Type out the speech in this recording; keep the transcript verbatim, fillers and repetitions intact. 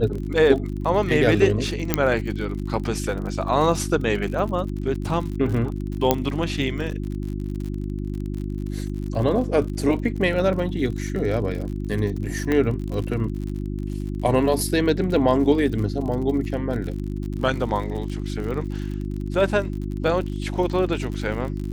Me- ama meyveli şeyini merak ediyorum, kapasiteni mesela. Ananas da meyveli ama böyle tam hı hı. dondurma şeyi mi? Ananas, tropik meyveler bence yakışıyor ya bayağı. Yani düşünüyorum, atıyorum ananas yemedim de mangolu yedim mesela. Mango mükemmeldi. Ben de mangolu çok seviyorum. Zaten ben o çikolataları da çok sevmem.